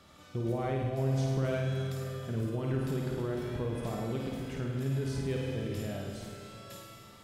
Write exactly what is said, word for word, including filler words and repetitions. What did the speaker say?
The wide horn spread and a wonderfully correct profile. Look at the tremendous hip that he has.